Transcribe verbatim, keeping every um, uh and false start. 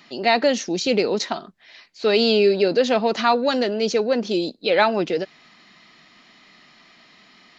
应该更熟悉流程，所以有的时候他问的那些问题也让我觉得